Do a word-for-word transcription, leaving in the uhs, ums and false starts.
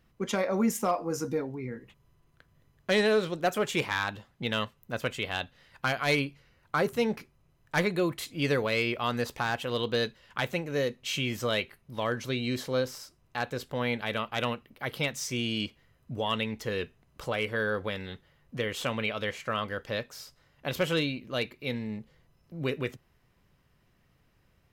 which I always thought was a bit weird. I mean, that was, that's what she had, you know? That's what she had. I I, I think I could go t- either way on this patch a little bit. I think that she's, like, largely useless at this point. I don't, I don't, I can't see wanting to play her when there's so many other stronger picks. And especially, like, in, with, with